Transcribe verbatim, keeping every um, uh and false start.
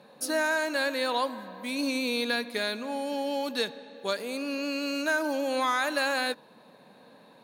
الإنسان لربه لكنود وإنه على